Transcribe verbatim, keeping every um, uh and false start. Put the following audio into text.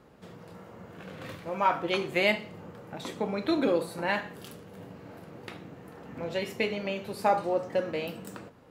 Vamos abrir e ver. Acho que ficou muito grosso, né? Mas já experimento o sabor também.